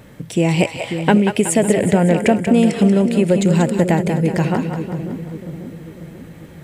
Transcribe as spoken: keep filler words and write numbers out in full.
किया है। अमेरिकी सदर डोनाल्ड ट्रंप ने हमलों की वजूहात बताते हुए कहा,